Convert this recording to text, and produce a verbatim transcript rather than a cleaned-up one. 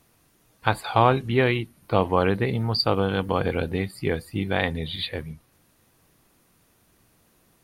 پس حال بیایید تا وارد این مسابقه با ارادهی سیاسی و انرژی شویم.